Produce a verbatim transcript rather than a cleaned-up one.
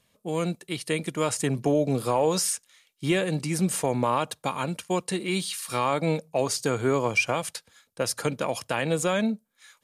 Und ich denke, du hast den Bogen raus. Hier in diesem Format beantworte ich Fragen aus der Hörerschaft. Das könnte auch deine sein.